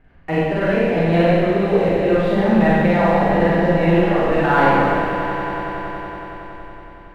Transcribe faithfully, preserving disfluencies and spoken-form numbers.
Aitorrek gaineratzen du epeozean merkeago ateratzen direla ordenagai.